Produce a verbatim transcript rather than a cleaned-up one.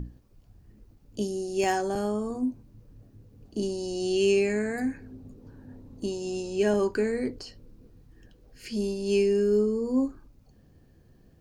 yellow, year, yogurt, few,